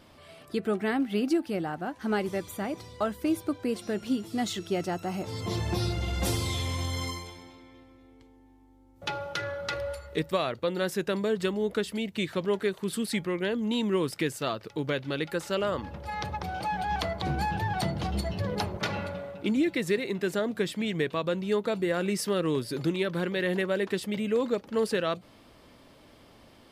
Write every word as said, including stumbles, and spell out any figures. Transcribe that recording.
ये programme radio के अलावा हमारी वेबसाइट और फेसबुक पेज पर भी नश्र किया जाता है। इतवार पंद्रह सितंबर जम्मू कश्मीर की खबरों के खुसूसी प्रोग्राम नीम रोज के साथ उबैद मलिक का सलाम। इंडिया के ज़ेरे इंतजाम कश्मीर में पाबंदियों का बयालीसवां रोज। दुनिया भर में रहने वाले कश्मीरी लोग अपनों से राब